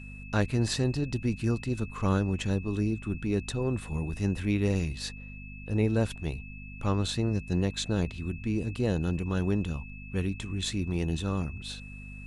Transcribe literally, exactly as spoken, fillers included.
I consented to be guilty of a crime which I believed would be atoned for within three days, and he left me, promising that the next night he would be again under my window, ready to receive me in his arms.